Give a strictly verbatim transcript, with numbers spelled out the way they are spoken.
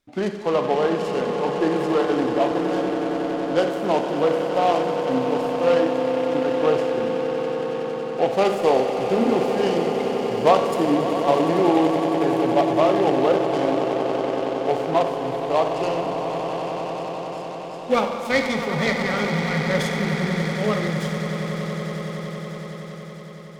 Complete collaboration of the Israeli government. Let's not waste time and go straight to the question. Professor, do you think vaccines are used as a bioweapon of mass destruction? Well, thank you for having me on. My best to the audience.